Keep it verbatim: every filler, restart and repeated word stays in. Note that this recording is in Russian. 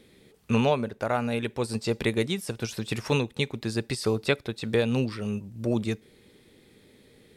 Но номер-то рано или поздно тебе пригодится, потому что в телефонную книгу ты записывал тех, кто тебе нужен будет.